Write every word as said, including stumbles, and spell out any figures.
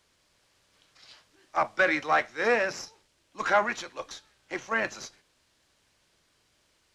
I bet he'd like this. Look how rich it looks. Hey, Francis,